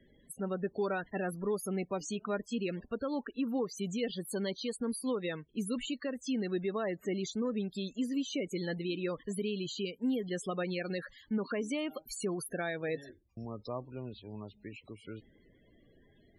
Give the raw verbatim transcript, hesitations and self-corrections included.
декора, разбросанный по всей квартире. Потолок и вовсе держится на честном слове. Из общей картины выбивается лишь новенький извещатель над дверью. Зрелище не для слабонервных, но хозяев все устраивает. Мы отапливаемся, у нас печка все.